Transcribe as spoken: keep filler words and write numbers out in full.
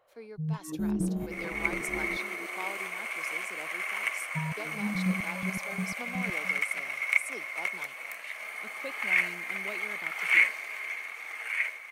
for your best rest with their wide selection of quality mattresses at every price. Get matched at Mattress Firm's Memorial Day sale. Sleep at night. A quick warning on what you're about to hear.